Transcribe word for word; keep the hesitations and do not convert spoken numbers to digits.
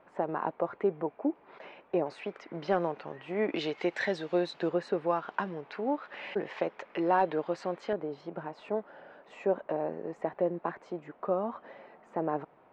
ça m'a apporté beaucoup. Et ensuite, bien entendu, j'étais très heureuse de recevoir à mon tour le fait là de ressentir des vibrations sur euh, certaines parties du corps. Ça m'a